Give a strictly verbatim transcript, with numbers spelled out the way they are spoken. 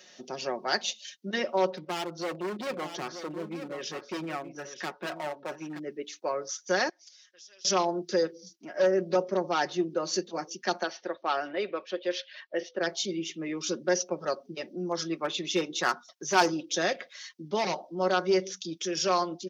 szantażować. My od bardzo długiego czasu mówimy, że pieniądze z K P O powinny być w Polsce. Rząd doprowadził do sytuacji katastrofalnej, bo przecież straciliśmy już bezpowrotnie możliwość wzięcia zaliczek, bo Morawiecki czy rząd